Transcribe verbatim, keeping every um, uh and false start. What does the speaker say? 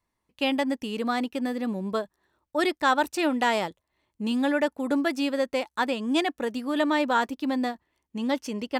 ക്കേണ്ടെന്ന് തീരുമാനിക്കുന്നതിന് മുമ്പ് ഒരു കവർച്ചയുണ്ടായാൽ നിങ്ങളുടെ കുടുംബജീവിതത്തെ അത് എങ്ങനെ പ്രതികൂലമായി ബാധിക്കുമെന്ന് നിങ്ങൾ ചിന്തിക്കണം.